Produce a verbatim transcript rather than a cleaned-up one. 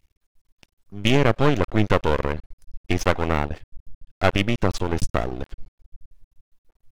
Vi era poi la quinta torre, esagonale, adibita a sole stalle.